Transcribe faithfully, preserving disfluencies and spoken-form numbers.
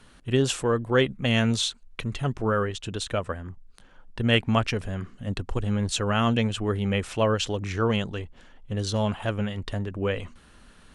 It is for a great man's contemporaries to discover him, to make much of him, and to put him in surroundings where he may flourish luxuriantly in his own heaven-intended way.